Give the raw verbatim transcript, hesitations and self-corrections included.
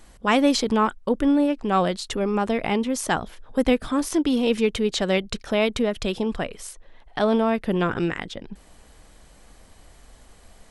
why they should not openly acknowledge to her mother and herself what their constant behavior to each other declared to have taken place, Eleanor could not imagine.